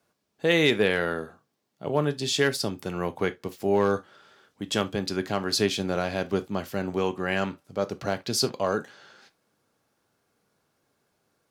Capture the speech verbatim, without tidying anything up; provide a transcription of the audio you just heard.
Hey there. I wanted to share something real quick before we jump into the conversation that I had with my friend Will Graham about the practice of art.